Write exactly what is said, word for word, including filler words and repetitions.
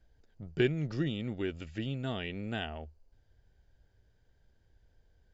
Ben Green with V nine now.